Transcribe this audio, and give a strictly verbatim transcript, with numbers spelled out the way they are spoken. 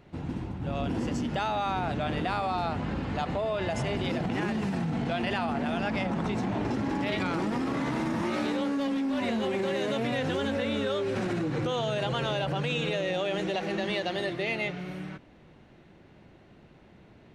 Lo necesitaba, lo anhelaba, la pole, la serie, la final, lo anhelaba, la verdad que muchísimo. Eh, dos, dos victorias, dos victorias, dos fines de semana seguidos, todo de la mano de la familia, de obviamente la gente amiga también del T N.